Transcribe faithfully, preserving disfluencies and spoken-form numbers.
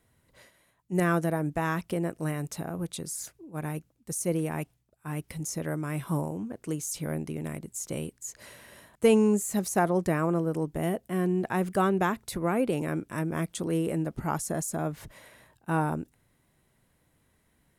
now that I'm back in Atlanta, which is what I the city I, I consider my home, at least here in the United States, things have settled down a little bit, and I've gone back to writing. I'm I'm actually in the process of um,